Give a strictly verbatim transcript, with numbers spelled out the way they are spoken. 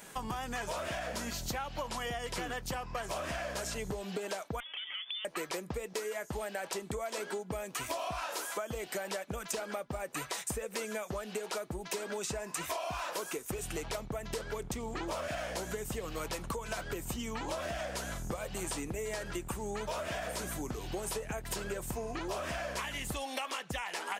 Manners, this chapa moya ikana chapas. Nasi bombela wa te ben pede ya kwana tintwale kubanki. Pale kanya no chama party. Saving up one day ukakuke moshanti. Okay, firstly kampante po two. Ove fiono then call up a few. Bodies in A and the crew. Fufulo bonse acting a fool. Alisonga majala.